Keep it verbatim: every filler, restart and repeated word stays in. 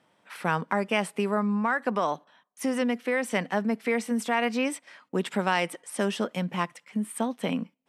from our guest, the remarkable Susan McPherson of McPherson Strategies, which provides social impact consulting.